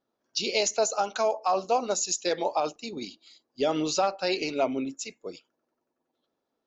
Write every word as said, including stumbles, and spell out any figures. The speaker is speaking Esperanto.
Ĝi estas ankaŭ aldona sistemo al tiuj, jam uzataj en la municipoj.